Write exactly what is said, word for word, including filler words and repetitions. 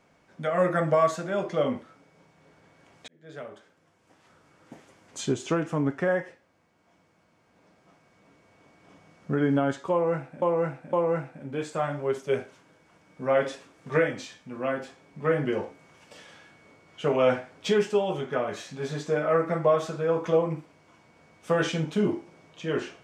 the Oregon Bastard Ale clone. Check this out. It's uh, straight from the keg. Really nice color, color, color, and this time with the right grains, the right grain bill. So uh, cheers to all of you guys. This is the Oregon Bastard Ale clone version two. Cheers.